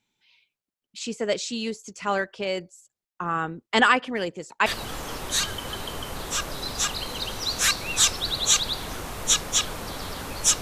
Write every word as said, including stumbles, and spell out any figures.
she said that she used to tell her kids, um, and I can relate this. I